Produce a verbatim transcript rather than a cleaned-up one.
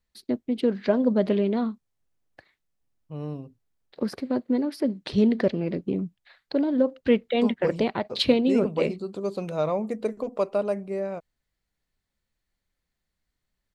उसने अपने जो रंग बदले ना, हम्म। उसके बाद मैं ना उससे घिन करने लगी हूँ। तो ना लोग तो प्रिटेंड वही करते हैं, तो, अच्छे नहीं देख होते। वही तो तेरे को समझा रहा हूँ कि तेरे को पता लग गया।